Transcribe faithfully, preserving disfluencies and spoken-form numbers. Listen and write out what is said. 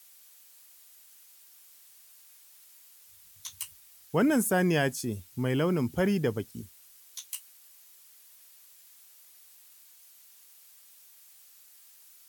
Wannan saniya ce mai launin fari da baƙi.